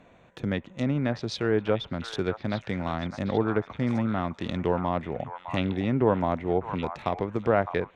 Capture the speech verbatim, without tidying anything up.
to make any necessary adjustments to the connecting line in order to cleanly mount the indoor module. Hang the indoor module from the top of the bracket